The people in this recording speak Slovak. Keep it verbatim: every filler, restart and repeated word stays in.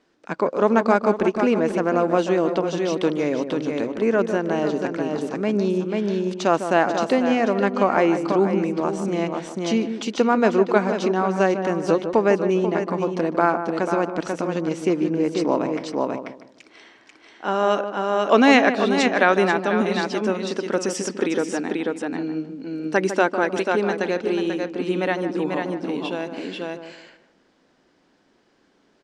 Ako, rovnako ako pri klíme sa veľa uvažuje o tom, že či to nie je o tom, že to je prirodzené, že tá klíma sa mení, mení v čase a či to nie je rovnako aj s druhmi vlastne, či, či to máme v rukách a či naozaj ten zodpovedný, na koho treba ukazovať prstom, že nesie vinu, je človek. človek. Uh, uh, ono je akože niečo pravdy na tom, že tieto, tieto procesy sú prírodzené. prírodzené. Mm, takisto ako aj pri klíme, tak aj pri vymeraní druhov.